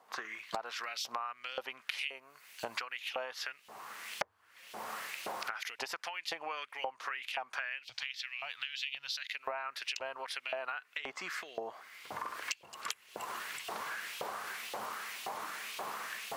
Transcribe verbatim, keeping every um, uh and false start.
the Madars Razman, Mervyn King and Johnny Clayton. After a disappointing World Grand Prix campaign for Peter Wright, losing in the second round to Jermaine Watermain at eighty-four.